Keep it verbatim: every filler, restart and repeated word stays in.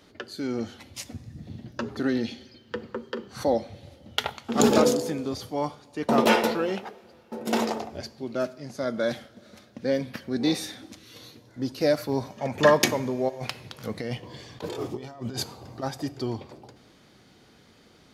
two, three, four. After loosening those four, take out the tray. Let's put that inside there. Then with this, be careful, unplug from the wall. Okay, we have this plastic to